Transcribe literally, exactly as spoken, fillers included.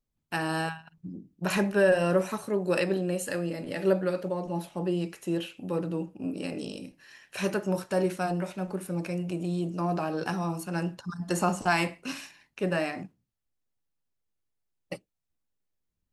أه بحب اروح اخرج واقابل الناس قوي، يعني اغلب الوقت بقعد مع صحابي كتير برضو، يعني في حتت مختلفة، نروح ناكل في مكان جديد، نقعد على القهوة مثلا تمن تسع ساعات كده يعني.